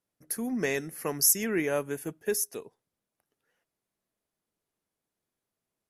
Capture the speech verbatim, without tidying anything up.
Two men from Syria with a pistol.